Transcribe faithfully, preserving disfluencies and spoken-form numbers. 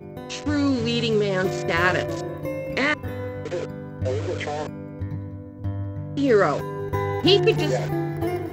true leading man status. And hero. He could just